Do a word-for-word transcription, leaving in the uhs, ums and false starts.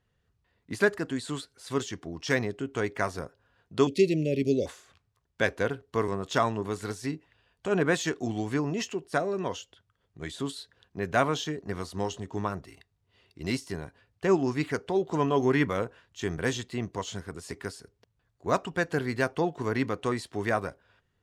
И след като Исус свърши поучението, той каза: да отидем на риболов. Петър първоначално възрази, той не беше уловил нищо цяла нощ, но Исус не даваше невъзможни команди. И наистина, те уловиха толкова много риба, че мрежите им почнаха да се късат. Когато Петър видя толкова риба, той изповяда: